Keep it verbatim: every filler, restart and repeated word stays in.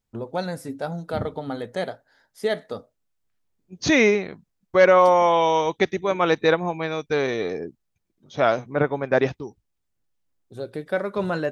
por lo cual necesitas un carro con maletera, ¿cierto? Sí, pero ¿qué tipo de maletera más o menos te, o sea, me recomendarías tú? O sea, ¿qué carro con maletera?